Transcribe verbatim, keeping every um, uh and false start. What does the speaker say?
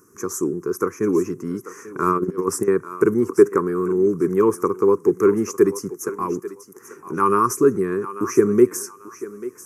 času, to je strašně důležitý, kde vlastně prvních pět kamionů by mělo startovat po první čtyřicítce aut. A následně už je mix